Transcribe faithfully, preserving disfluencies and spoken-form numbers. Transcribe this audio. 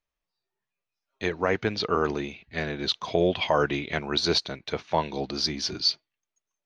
It ripens early and it is cold hardy and resistant to fungal diseases.